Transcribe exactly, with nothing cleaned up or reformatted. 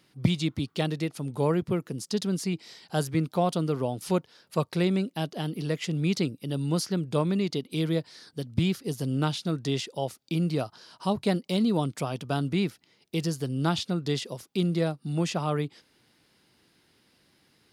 B J P candidate from Gauripur constituency has been caught on the wrong foot for claiming at an election meeting in a Muslim-dominated area that beef is the national dish of India. How can anyone try to ban beef? It is the national dish of India, Mushahari.